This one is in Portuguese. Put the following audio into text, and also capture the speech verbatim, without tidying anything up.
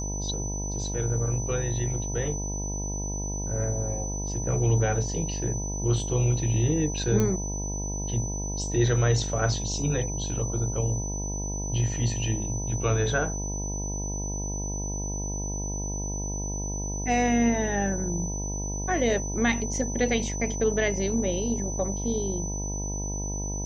Essa- Essas férias agora eu não planejei muito bem. Você tem algum lugar assim que você gostou muito de ir, pra você- Hum. que esteja mais fácil assim, né? Que não seja uma coisa tão difícil de, de planejar? É, olha, mas você pretende ficar aqui pelo Brasil mesmo? Como que.